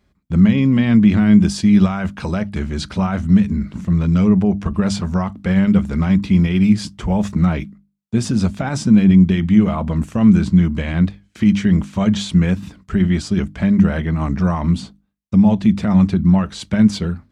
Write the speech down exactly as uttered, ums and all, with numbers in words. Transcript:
The main man behind the Sea Live collective is Clive Mitten from the notable progressive rock band of the nineteen eighties, Twelfth Night. This is a fascinating debut album from this new band, featuring Fudge Smith, previously of Pendragon, on drums, the multi-talented Mark Spencer,